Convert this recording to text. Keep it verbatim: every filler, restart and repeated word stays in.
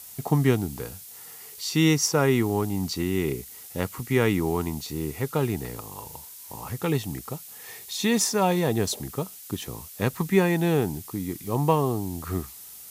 콤비였는데 씨에스아이 요원인지 에프비아이 요원인지 헷갈리네요. 어, 헷갈리십니까? 씨에스아이 아니었습니까? 그렇죠. 에프비아이는 그 연방 그